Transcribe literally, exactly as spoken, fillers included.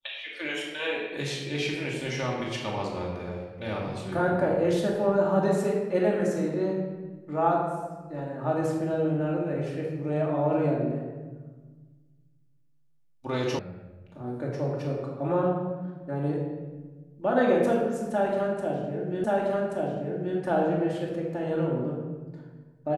Eşref'in üstüne, Eş, Eşref'in üstüne şu an biri çıkamaz bende ya. Ne yalan söyleyeyim. Kanka Eşref orada Hades'i elemeseydi rahat, yani Hades final oynardı da Eşref buraya ağır geldi. Buraya çok Kanka çok çok ama yani bana göre tabii bizim tercih tercihim. Benim tercih tercihim. Benim tercihim Eşref Tek'ten yana oldu.